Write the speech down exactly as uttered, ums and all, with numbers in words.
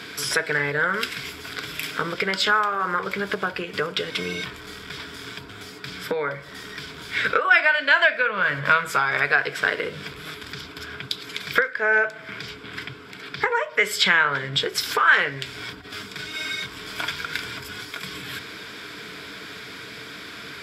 Second item. I'm looking at y'all. I'm not looking at the bucket. Don't judge me. Four. Oh, I got another good one. I'm sorry. I got excited. Fruit cup. I like this challenge. It's fun.